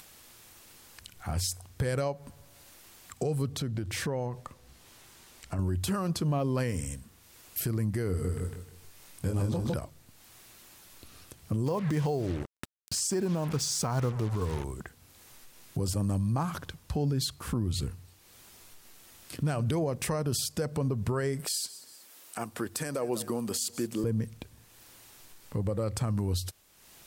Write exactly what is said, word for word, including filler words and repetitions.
I sped up, overtook the truck, and returned to my lane, feeling good. Then I looked up. And lo and behold, sitting on the side of the road was an unmarked police cruiser. Now, though I tried to step on the brakes and pretend I was going the speed limit, but by that time it was